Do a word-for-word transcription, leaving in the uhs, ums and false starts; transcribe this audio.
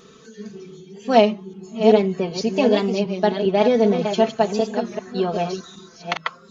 Fue, durante el Sitio Grande, partidario de Melchor Pacheco y Huguet.